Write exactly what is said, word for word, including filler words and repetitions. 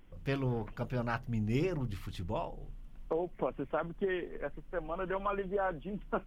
pelo Campeonato Mineiro de Futebol? Opa, você sabe que essa semana deu uma aliviadinha